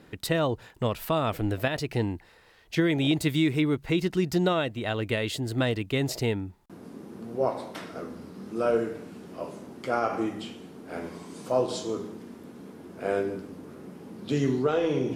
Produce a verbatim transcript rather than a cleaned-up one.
hotel not far from the Vatican. During the interview, he repeatedly denied the allegations made against him. What a load of garbage and falsehood and deranged